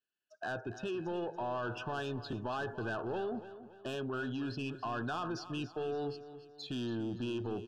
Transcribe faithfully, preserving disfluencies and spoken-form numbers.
at the table are trying to vie for that role, and we're using our novice meeples to be able